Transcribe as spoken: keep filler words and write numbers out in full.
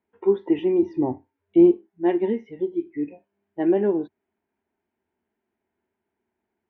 pousse des gémissements, et, malgré ses ridicules, la malheureuse